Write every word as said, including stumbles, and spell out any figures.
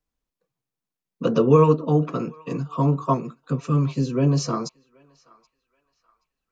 But the World Open in Hong Kong confirmed his renaissance.